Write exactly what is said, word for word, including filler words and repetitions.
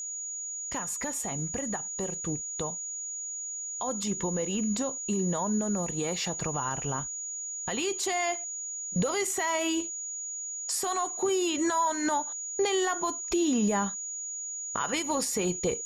casca sempre dappertutto. Oggi pomeriggio il nonno non riesce a trovarla. Alice, dove sei? Sono qui, nonno, nella bottiglia. Avevo sete